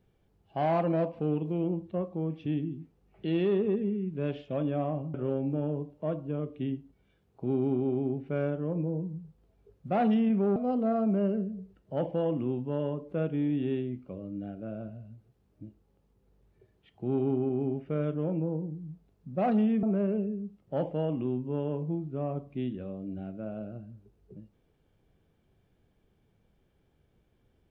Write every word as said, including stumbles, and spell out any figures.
Hármat fordult a kocsi, édesanyám, romot adja ki, kúferomot. Behívó velemet, a faluba terüljék a nevet. S kúferomot, behívmet, a faluba húzzák ki a nevet.